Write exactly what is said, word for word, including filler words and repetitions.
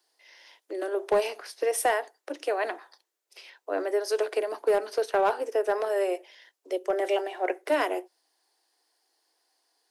no lo puedes expresar porque, bueno, obviamente nosotros queremos cuidar nuestro trabajo y tratamos de, de poner la mejor cara.